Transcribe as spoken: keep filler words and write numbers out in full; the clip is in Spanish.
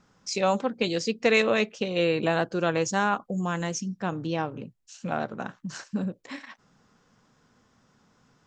Porque yo sí creo de que la naturaleza humana es incambiable, la verdad.